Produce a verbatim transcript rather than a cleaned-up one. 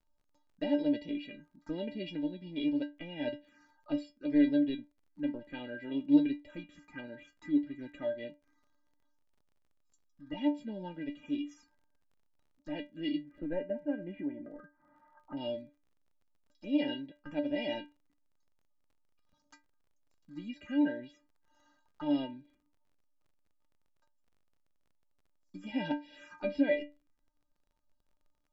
that limitation, the limitation of only being able to add a, a very limited number of counters, or limited types of counters to a particular target, that's no longer the case. That So that that's not an issue anymore. Um, and, on top of that, these counters, um, yeah, I'm sorry,